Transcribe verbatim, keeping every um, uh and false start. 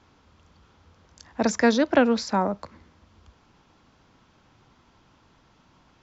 расскажи про русалок